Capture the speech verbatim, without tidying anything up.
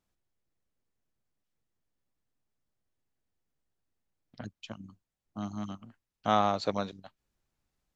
अच्छा। हाँ हाँ हाँ हाँ, समझ गया।